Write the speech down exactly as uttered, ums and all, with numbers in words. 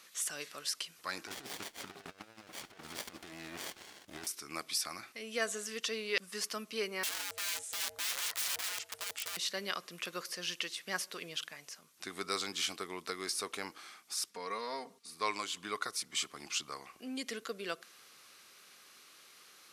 z całej Polski. Pani też jest napisane? Ja zazwyczaj wystąpienia, myślenia o tym, czego chcę życzyć miastu i mieszkańcom. Tych wydarzeń dziesiątego lutego jest całkiem sporo. Zdolność bilokacji by się pani przydała. Nie tylko bilok.